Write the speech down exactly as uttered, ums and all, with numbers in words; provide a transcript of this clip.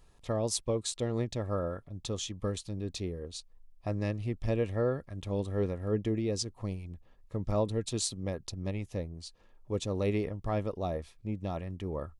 Charles spoke sternly to her until she burst into tears, and then he petted her and told her that her duty as a queen compelled her to submit to many things which a lady in private life need not endure.